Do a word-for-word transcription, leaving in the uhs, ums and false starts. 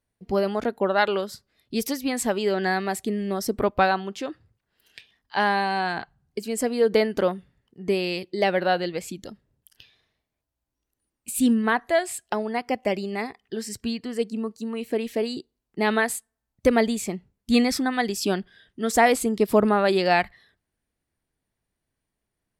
podemos recordarlos. Y esto es bien sabido, nada más que no se propaga mucho. Uh, es bien sabido dentro de la verdad del besito. Si matas a una Katarina, los espíritus de Kimo Kimo y Feri Feri nada más te maldicen. Tienes una maldición, no sabes en qué forma va a llegar.